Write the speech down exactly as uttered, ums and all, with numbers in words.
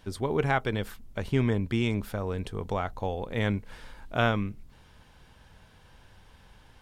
is what would happen if a human being fell into a black hole? And um,